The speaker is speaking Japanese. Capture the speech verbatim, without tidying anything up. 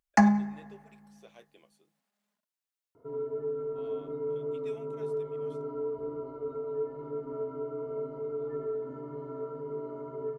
ネットフリックス入ってます？ああ、イテウォンクラスで見ました。